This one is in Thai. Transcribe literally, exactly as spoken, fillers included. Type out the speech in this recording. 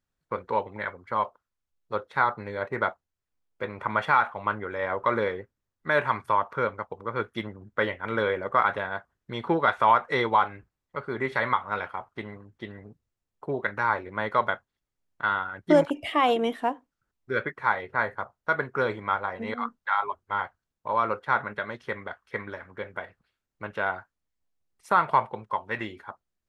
ส่วนตัวผมเนี่ยผมชอบรสชาติเนื้อที่แบบเป็นธรรมชาติของมันอยู่แล้วก็เลยไม่ได้ทำซอสเพิ่มครับผมก็คือกินไปอย่างนั้นเลยแล้วก็อาจจะมีคู่กับซอส เอ วัน ก็คือที่ใช้หมักนั่นแหละครับกินกินคู่กันได้หรือไม่ก็แบบอ่าจิ้มเกลือพริกไทยไหมคะเกลือพริกไทยใช่ครับถ้าเป็นเกลือหิมาลัยนี่ก็อืมจะอร่อยมากเพราะว่ารสชาติมันจะไม่เค็มแบบเค็มแหลมเกินไปมันจะสร้างความกลมกล่อมได้ดีครับ